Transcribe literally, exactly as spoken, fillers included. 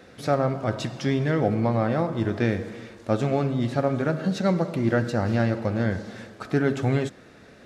사람, 아, 집주인을 원망하여 이르되 나중 온 이 사람들은 한 시간밖에 일하지 아니하였거늘 그들을 종일